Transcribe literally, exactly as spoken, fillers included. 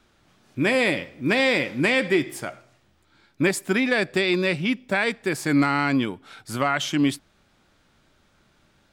Ne, ne, ne, dica. Ne striljajte i ne hitajte se na nju s vašim